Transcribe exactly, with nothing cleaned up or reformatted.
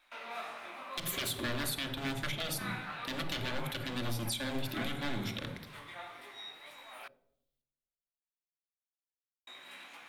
Apfelskola sollte man verschließen, damit der Geruch der Kanalisation nicht in die Wohnung steigt.